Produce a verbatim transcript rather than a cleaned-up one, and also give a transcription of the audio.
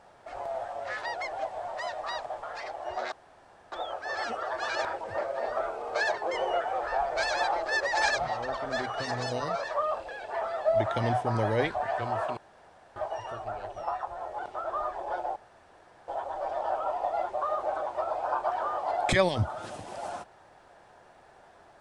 Be coming from the right. Coming from Kill him.